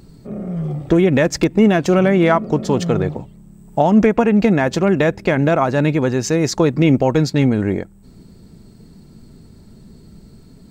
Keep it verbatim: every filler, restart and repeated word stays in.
तो ये डेथ्स कितनी नेचुरल है ये आप खुद सोच कर देखो। ऑन पेपर इनके नेचुरल डेथ के अंडर आ जाने की वजह से इसको इतनी इंपॉर्टेंस नहीं मिल रही है।